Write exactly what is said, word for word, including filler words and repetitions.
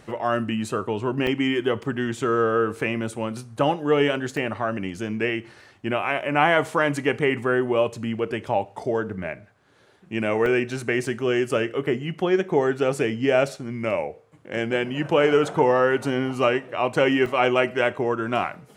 R and B circles where maybe the producer or famous ones don't really understand harmonies, and they, you know, I, and I have friends that get paid very well to be what they call chord men, you know, where they just basically, it's like, okay, you play the chords, they'll say yes and no, and then you play those chords, and it's like, I'll tell you if I like that chord or not.